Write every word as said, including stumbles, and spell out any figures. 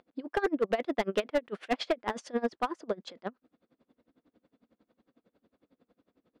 You can't do better than get her to fresh it as soon as possible, Chittum.